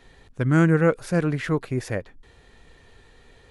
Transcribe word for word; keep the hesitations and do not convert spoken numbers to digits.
The murderer suddenly shook his head.